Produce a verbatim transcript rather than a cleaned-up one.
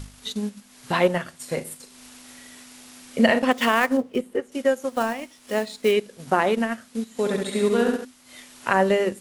Weihnachtsfest. In ein paar Tagen ist es wieder soweit. Da steht Weihnachten vor der Türe. Alle